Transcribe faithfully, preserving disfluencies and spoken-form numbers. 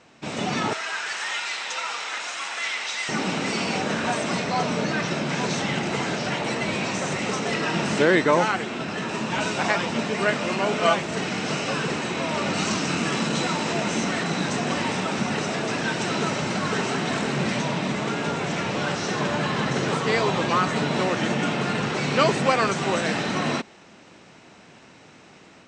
There you go. I had to keep the remote up. The scale of a monster Georgia. No sweat on his forehead.